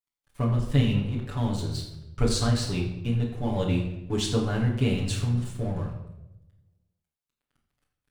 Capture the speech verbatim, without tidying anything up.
from a thing it causes, precisely in the quality which the latter gains from the former.